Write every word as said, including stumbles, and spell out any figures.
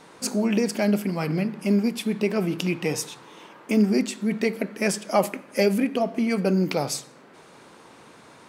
School days kind of environment in which we take a weekly test, in which we take a test after every topic you have done in class.